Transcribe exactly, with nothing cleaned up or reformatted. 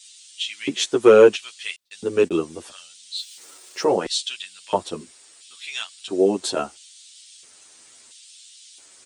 She reached the verge of a pit in the middle of the ferns. Troy stood in the bottom, looking up towards her.